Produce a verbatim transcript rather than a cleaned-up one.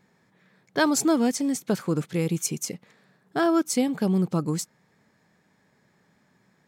Там основательность подхода в приоритете. А вот тем, кому на погост